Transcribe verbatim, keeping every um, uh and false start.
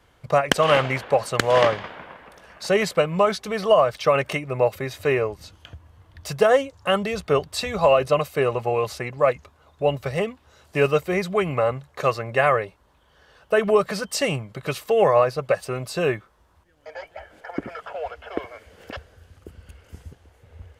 impact on Andy's bottom line. So he spent most of his life trying to keep them off his fields. Today, Andy has built two hides on a field of oilseed rape, one for him, the other for his wingman, cousin Gary. They work as a team because four eyes are better than two. Coming from the corner, two of them.